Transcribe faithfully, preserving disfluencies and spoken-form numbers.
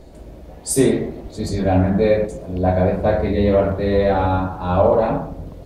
Sí, sí, sí, realmente la cabeza quería llevarte a, a ahora